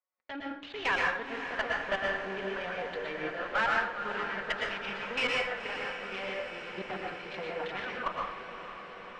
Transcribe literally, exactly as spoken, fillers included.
Jestem przyjazny, nie towar, który dziękuję. Witam dzisiaj